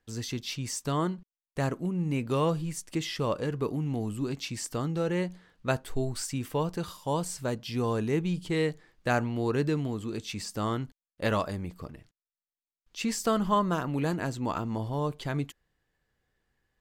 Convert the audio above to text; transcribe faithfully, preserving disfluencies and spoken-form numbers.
ارزش چیستان در اون نگاهی است که شاعر به اون موضوع چیستان داره و توصیفات خاص و جالبی که در مورد موضوع چیستان ارائه میکنه. چیستان ها معمولاً از معماها کمی